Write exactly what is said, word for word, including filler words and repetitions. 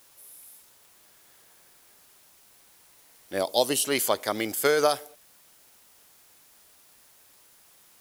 Now, obviously, if I come in further,